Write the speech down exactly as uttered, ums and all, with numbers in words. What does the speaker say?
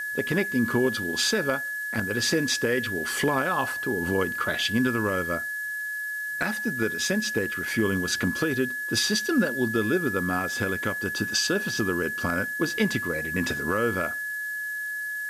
the connecting cords will sever and the descent stage will fly off to avoid crashing into the rover. After the descent stage refueling was completed, the system that will deliver the Mars helicopter to the surface of the red planet was integrated into the rover.